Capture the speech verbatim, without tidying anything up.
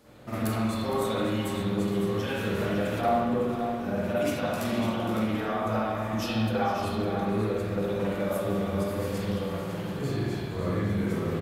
L'anno scorso, all'inizio di questo progetto, sta già stando la vista prima una mirata più centrata sulla